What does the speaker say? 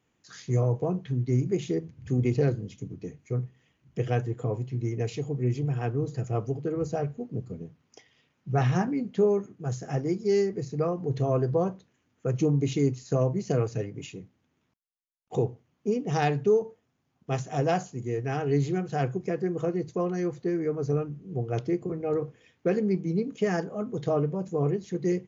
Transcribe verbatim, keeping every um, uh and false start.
خیابان توده‌ای بشه، توده‌ای‌تر از اونی که بوده، چون به قدر کافی توده‌ای نشه خب رژیم هنوز تفوق داره و سرکوب میکنه. و همینطور مسئله به اصطلاح مطالبات و جنبش اعتصابی سراسری بشه. خب این هر دو مسئله است دیگه. نه رژیم هم سرکوب کرده میخواد اتفاق نیفته یا مثلا منقطع کنه اینا رو، ولی میبینیم که الان مطالبات وارد شده